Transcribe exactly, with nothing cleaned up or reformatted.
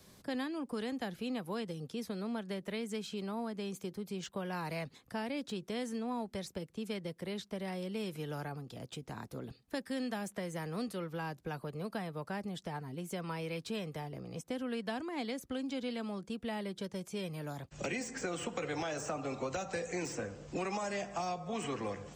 că în anul curent ar fi nevoie de închis un număr de treizeci și nouă de instituții școlare, care, citez, nu au perspective de creștere a elevilor, am încheiat citatul. Făcând astăzi anunțul, Vlad Plahotniuc a evocat niște analize mai recente ale Ministerului, dar mai ales plângerile multiple ale cetățenilor. Risc să o supăr pe Maia Sandu încă o dată, însă, urmare a abuzurilor